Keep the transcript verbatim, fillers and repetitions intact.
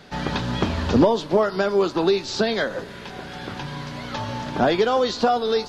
The most important member was the lead singer. Now, you can always tell the lead